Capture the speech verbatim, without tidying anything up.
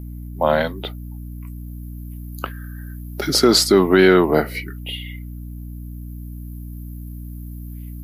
mind. This is the real refuge.